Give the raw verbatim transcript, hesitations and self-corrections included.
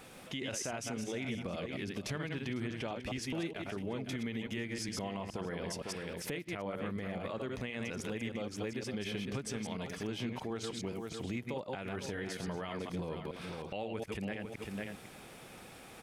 The assassin Ladybug is determined to do his job peacefully after one too many gigs has gone off the rails. Fate, however, may have other plans as Ladybug's latest mission puts him on a collision course with lethal adversaries from around the globe, all with connect... connect